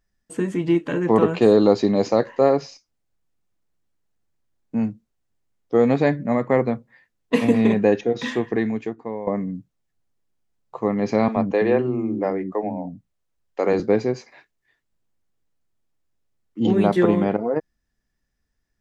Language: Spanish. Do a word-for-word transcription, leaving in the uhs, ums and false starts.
Sencillitas de todas. Porque las inexactas, mm, pues no sé, no me acuerdo. Eh, de hecho, sufrí mucho con, con esa materia, la vi como tres veces y Uy, la yo, primera vez